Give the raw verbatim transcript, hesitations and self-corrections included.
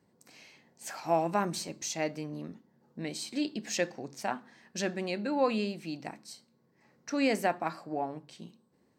Schowam się przed nim, myśli i przykuca, żeby nie było jej widać. Czuje zapach łąki.